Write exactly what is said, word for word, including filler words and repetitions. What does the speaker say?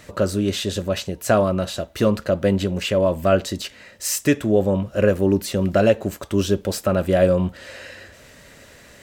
okazuje się, że właśnie cała nasza piątka będzie musiała walczyć z tytułową rewolucją Daleków, którzy postanawiają